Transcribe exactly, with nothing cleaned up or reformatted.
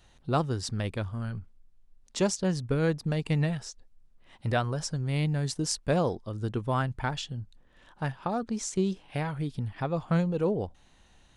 Lovers make a home, just as birds make a nest, and unless a man knows the spell of the divine passion, I hardly see how he can have a home at all.